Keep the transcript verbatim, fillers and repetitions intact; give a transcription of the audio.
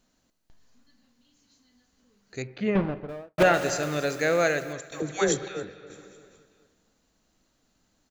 Каким на провода ты со мной разговаривать можешь, ты в мать что ли?